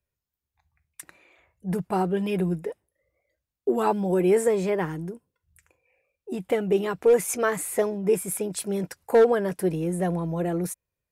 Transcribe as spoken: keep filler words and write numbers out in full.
do Pablo Neruda, o amor exagerado e também a aproximação desse sentimento com a natureza, um amor alucinante.